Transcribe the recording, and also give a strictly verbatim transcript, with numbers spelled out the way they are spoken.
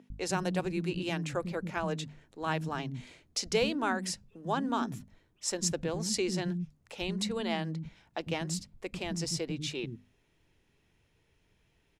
is on the W B E N Trocaire College Live Line. Today marks one month since the Bills season came to an end against the Kansas City Chiefs.